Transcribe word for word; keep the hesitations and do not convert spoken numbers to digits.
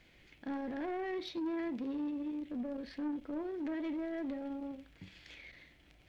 Araşnya gir, bolsun kullar gada.